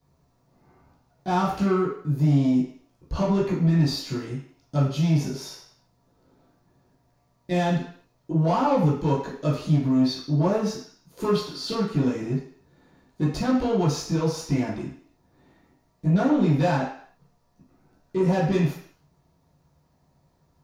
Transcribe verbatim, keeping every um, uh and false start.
after the public ministry of Jesus. And while the book of Hebrews was first circulated, the temple was still standing. And not only that, it had been